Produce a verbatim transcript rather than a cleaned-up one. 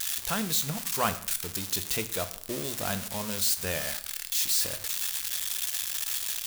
Time is not ripe for thee to take up all thine honours there, she said.